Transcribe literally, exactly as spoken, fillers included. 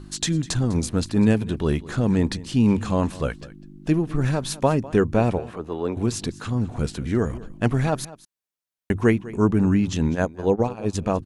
two tongues must inevitably come into keen conflict. They will perhaps fight their battle for the linguistic conquest of Europe, and perhaps a great urban region that will arise about